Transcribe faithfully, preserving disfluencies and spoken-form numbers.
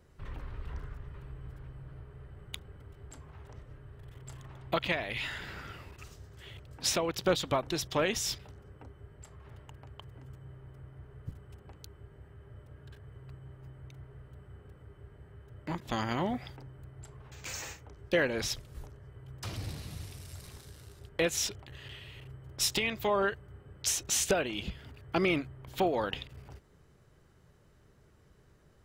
Okay. So what's special about this place? What the hell? There it is. It's Stanford study. I mean, Ford.